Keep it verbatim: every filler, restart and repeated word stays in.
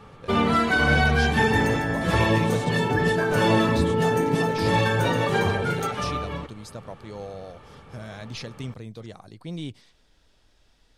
Dal punto di vista proprio eh, di scelte imprenditoriali. Quindi